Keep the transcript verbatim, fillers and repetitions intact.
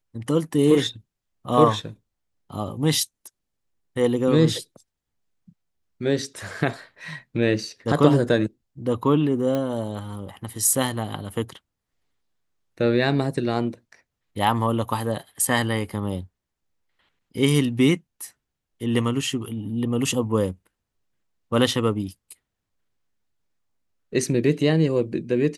انت قلت ايه؟ فرشة. اه. فرشة. اه مشت. هي اللي جابها مشت. مشت. مشت. ماشي، ده هات واحدة كل تانية. ده كل ده احنا في السهلة على فكرة. طب يا عم هات اللي عندك. يا عم هقول لك واحدة سهلة هي كمان. ايه البيت اللي ملوش اللي ملوش ابواب ولا شبابيك؟ اسم بيت يعني؟ هو ب- ده بيت